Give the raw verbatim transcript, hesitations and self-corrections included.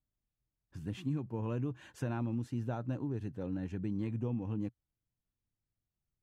Z dnešního pohledu se nám musí zdát neuvěřitelné, že by někdo mohl někoho